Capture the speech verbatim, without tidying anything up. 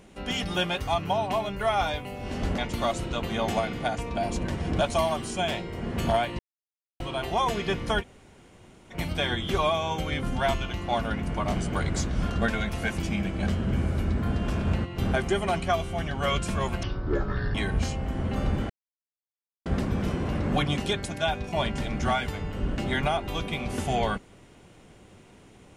Speed limit on Mulholland Drive. Hands across the double yellow line and past the bastard. That's all I'm saying. All right. But I, whoa, we did thirty seconds there. Yo, we've rounded a corner and he's put on his brakes. We're doing fifteen again. I've driven on California roads for over twenty years. When you get to that point in driving, you're not looking for